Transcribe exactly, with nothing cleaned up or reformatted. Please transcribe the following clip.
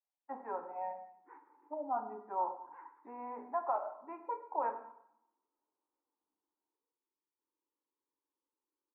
ですよね。そうなんですよ。で、なんか、で、結構やっ